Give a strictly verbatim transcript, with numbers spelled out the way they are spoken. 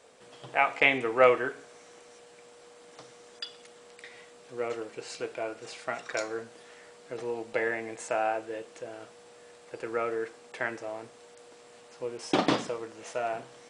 Out came the rotor. The rotor will just slip out of this front cover. There's a little bearing inside that uh, that the rotor turns on. So we'll just set this over to the side.